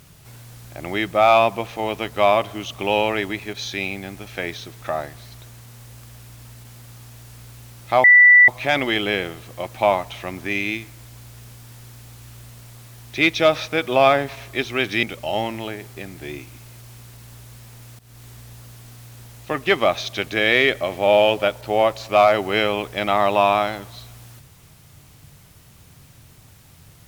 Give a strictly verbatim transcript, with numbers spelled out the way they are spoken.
And we bow before the God whose glory we have seen in the face of Christ. How can we live apart from thee? Teach us that life is redeemed only in thee. Forgive us today of all that thwarts thy will in our lives.